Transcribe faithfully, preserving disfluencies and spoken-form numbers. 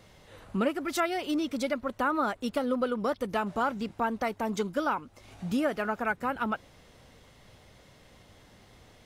Mereka percaya ini kejadian pertama ikan lumba-lumba terdampar di pantai Tanjung Gelam. Dia dan rakan-rakan amat